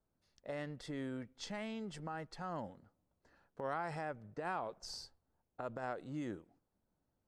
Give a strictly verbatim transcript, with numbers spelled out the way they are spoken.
and to change my tone, for I have doubts about you.